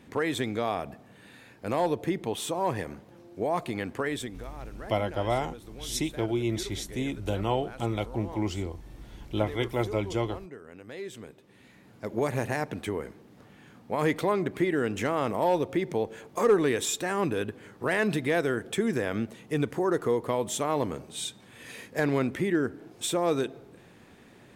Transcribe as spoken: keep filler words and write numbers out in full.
praising God. And all the people saw him walking and praising God. Per acabar, sí que vull insistir de nou en la conclusió. Les regles del joc. At what had happened to him. While he clung to Peter and John, all the people, utterly astounded, ran together to them in the portico called Solomon's. And when Peter saw that